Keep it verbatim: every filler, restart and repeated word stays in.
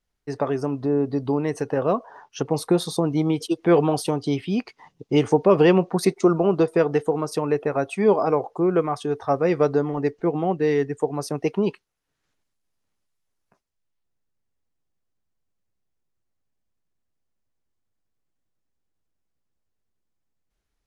par exemple, de, de données, et cetera. Je pense que ce sont des métiers purement scientifiques et il ne faut pas vraiment pousser tout le monde de faire des formations en littérature alors que le marché du travail va demander purement des, des formations techniques.